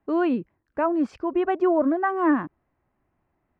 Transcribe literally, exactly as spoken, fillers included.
ओइ, गावनि सिखौ बेबायदि अरनो नाङा।